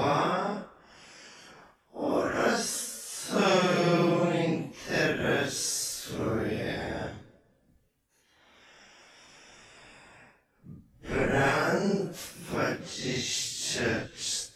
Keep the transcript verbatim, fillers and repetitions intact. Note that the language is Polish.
oraz co ją interesuje. Brand dwadzieścia cztery